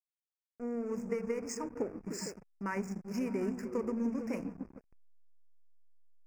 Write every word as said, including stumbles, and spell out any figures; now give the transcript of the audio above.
os deveres são poucos, mas direito todo mundo tem.